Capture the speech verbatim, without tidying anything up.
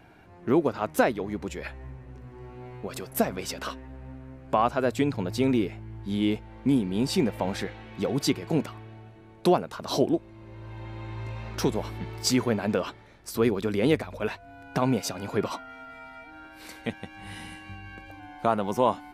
如果他再犹豫不决，我就再威胁他，把他在军统的经历以匿名信的方式邮寄给共党，断了他的后路。处座，机会难得，所以我就连夜赶回来，当面向您汇报。干得不错。